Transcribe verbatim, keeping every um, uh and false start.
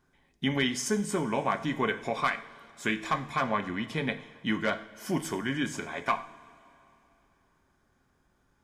因为深受罗马帝国的迫害，所以他们盼望有一天呢，有个复仇的日子来到。